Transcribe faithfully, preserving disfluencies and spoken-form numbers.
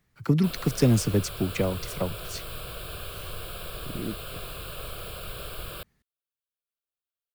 Какъв друг такъв ценен съвет си получавал ти в работата си?